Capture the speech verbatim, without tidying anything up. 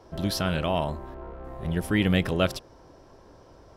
blue sign at all, and you're free to make a left